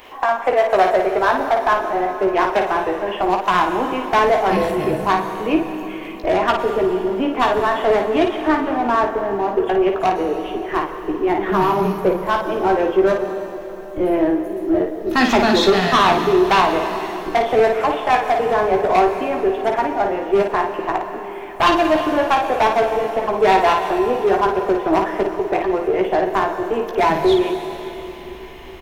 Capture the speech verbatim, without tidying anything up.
خیلی از صحبتایی که من می‌خواستم بگم خدمتتون شما فرمودید. بله آلرژی فصلی همونطور که می‌دونید تقریبا شاید یک پنجم مردم ما دچار یک آلرژی هستیم، یعنی هممون به طبع این آلرژی رو تجربه کردیم. بله و شاید هشت درصد جمعیت عادی دچار همین آلرژی فصلی هستیم. بعد از شروع فصل بهار که همون گرده‌افشانی گیاهان که خود شما خیلی خوب به این موضوع اشاره فرمودید، گرده